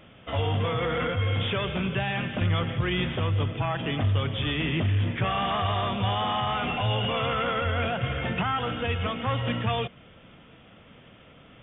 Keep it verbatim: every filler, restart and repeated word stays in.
Over, shows and dancing are free, so the parking's so G. Come on over, Palisades from coast to coast.